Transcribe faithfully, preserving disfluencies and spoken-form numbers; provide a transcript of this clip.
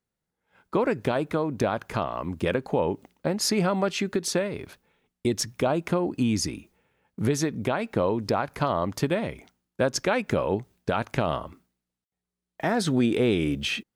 Go to geico dot com, get a quote, and see how much you could save. It's Geico Easy. Visit geico dot com today. That's geico dot com. As we age,